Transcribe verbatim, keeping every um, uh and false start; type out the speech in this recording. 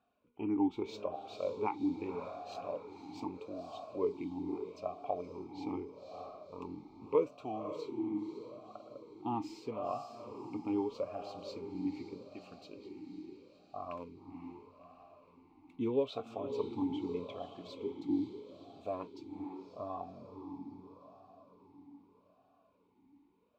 And it also stops, so that would be a stop sometimes working on that uh, polygon. So um, both tools are similar, but they also have some significant differences. Um, you'll also find sometimes with the interactive split tool that um,